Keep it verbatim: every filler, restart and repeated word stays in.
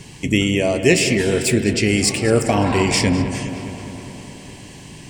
The uh, this year through the Jays Care Foundation,